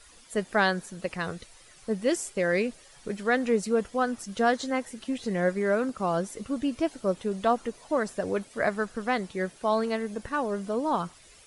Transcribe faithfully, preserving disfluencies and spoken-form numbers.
said Franz of the Count. "With this theory, which renders you at once judge and executioner of your own cause, it would be difficult to adopt a course that would forever prevent your falling under the power of the law.